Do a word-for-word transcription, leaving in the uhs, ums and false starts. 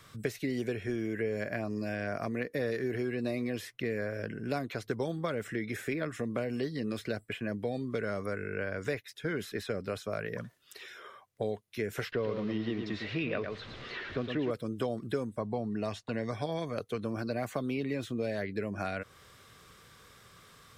beskriver hur en, hur en engelsk Lancasterbombare flyger fel från Berlin och släpper sina bomber över växthus i södra Sverige. Och förstör dem givetvis helt. De tror att de dumpar bomblasten över havet. Och de, den här familjen som då ägde de här